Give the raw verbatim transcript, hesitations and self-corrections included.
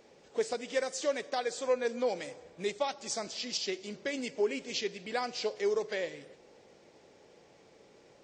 Questa dichiarazione è tale solo nel nome, nei fatti sancisce impegni politici e di bilancio europei.